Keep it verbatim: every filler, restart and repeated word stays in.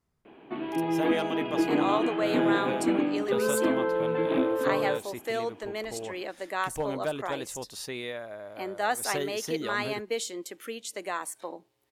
And all the way around to Illyricum, I have fulfilled the ministry of the gospel of Christ. And thus I make it my ambition to preach the gospel,